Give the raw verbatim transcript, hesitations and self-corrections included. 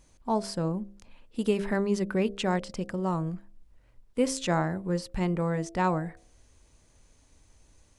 Also, he gave Hermes a great jar to take along. This jar was Pandora's dower.